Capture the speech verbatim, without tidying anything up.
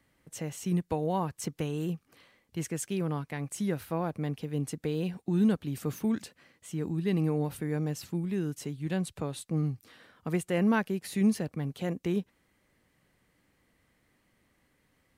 at tage sine borgere tilbage. Det skal ske under garantier for, at man kan vende tilbage uden at blive forfulgt, siger udlændingeordfører Mads Fuglede til Jyllandsposten. Og hvis Danmark ikke synes, at man kan det,